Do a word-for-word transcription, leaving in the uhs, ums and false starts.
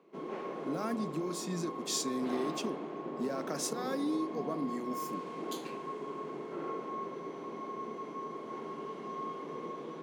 Langi gy'osiize ku kisenge ekyo ya kasaayi oba mmyufu?